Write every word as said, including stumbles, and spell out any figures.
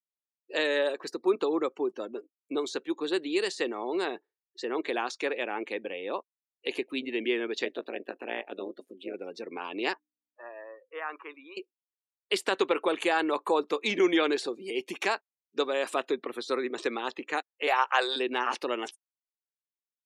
eh, a questo punto uno appunto non sa più cosa dire se non, se non che Lasker era anche ebreo e che quindi nel millenovecentotrentatré ha dovuto fuggire dalla Germania, eh, e anche lì è stato per qualche anno accolto in Unione Sovietica, dove ha fatto il professore di matematica e ha allenato la nazione